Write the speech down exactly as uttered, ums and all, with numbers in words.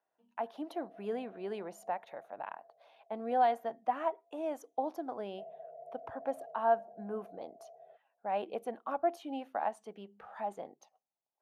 I came to really, really respect her for that and realize that that is ultimately the purpose of movement, right? It's an opportunity for us to be present.